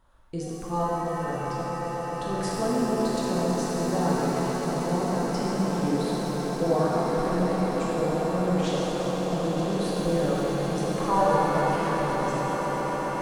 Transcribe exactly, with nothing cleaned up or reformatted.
is the problem of light. To explain what determines the value of long-continued use or permanent control ownership of the use thereof is the problem of capitalism.